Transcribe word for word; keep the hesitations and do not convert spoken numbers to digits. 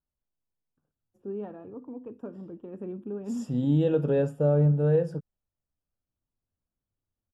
Estudiar algo, como que todo el mundo quiere ser influencer. Sí, el otro día estaba viendo eso.